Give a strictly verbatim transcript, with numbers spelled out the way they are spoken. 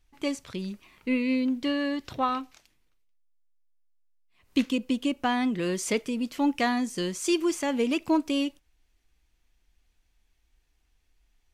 Esprit, une, deux, trois. Pique, pique, épingle, sept et huit font quinze, si vous savez les compter.